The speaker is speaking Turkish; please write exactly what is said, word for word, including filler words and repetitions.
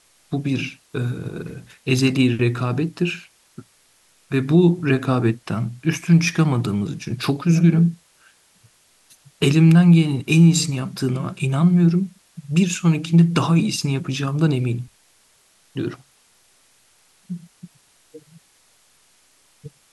Bu bir e, ezeli rekabettir ve bu rekabetten üstün çıkamadığımız için çok üzgünüm. Elimden gelenin en iyisini yaptığına inanmıyorum. Bir sonrakinde daha iyisini yapacağımdan eminim diyorum.